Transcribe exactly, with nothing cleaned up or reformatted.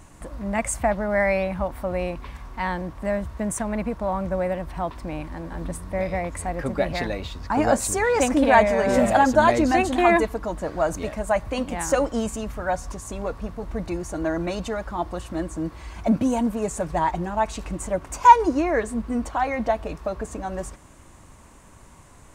Next February, hopefully. And there's been so many people along the way that have helped me, and I'm just very, very excited to be here. Congratulations. I know, serious Thank congratulations. You. Yeah, and I'm glad amazing. you mentioned Thank how you. difficult it was, yeah. because I think yeah. it's so easy for us to see what people produce and their major accomplishments and, and be envious of that and not actually consider ten years, an entire decade focusing on this